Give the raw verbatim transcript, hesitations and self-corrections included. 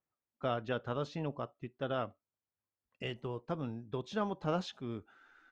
が、じゃあ正しいのかって言ったら、えっと、多分どちらも正しく